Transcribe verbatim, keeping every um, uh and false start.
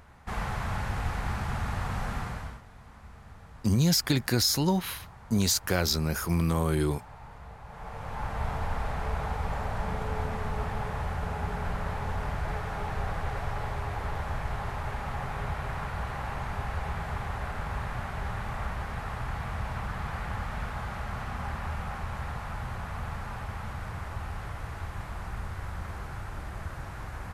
Несколько слов, не сказанных мною,